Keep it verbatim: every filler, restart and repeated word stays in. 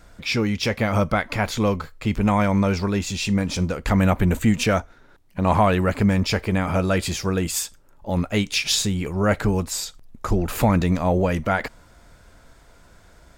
Make sure you check out her back catalogue. Keep an eye on those releases she mentioned that are coming up in the future. And I highly recommend checking out her latest release on H C Records called Finding Our Way Back.